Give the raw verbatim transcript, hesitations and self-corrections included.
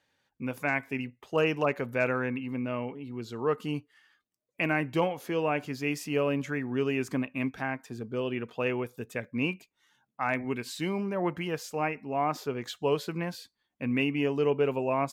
and the fact that he played like a veteran, even though he was a rookie. And I don't feel like his A C L injury really is going to impact his ability to play with the technique. I would assume there would be a slight loss of explosiveness and maybe a little bit of a loss